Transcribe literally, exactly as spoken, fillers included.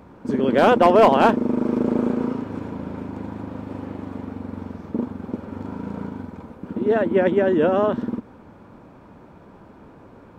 Desligar, dá o véu, né? Yeah, yeah, yeah, yeah.